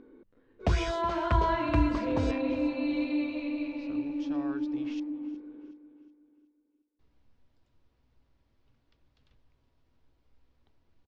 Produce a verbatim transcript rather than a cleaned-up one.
we'll charge these.